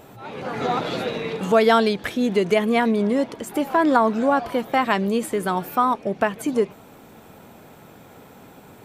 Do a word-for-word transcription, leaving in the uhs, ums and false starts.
Voyant les prix de dernière minute, Stéphane Langlois préfère amener ses enfants au parti de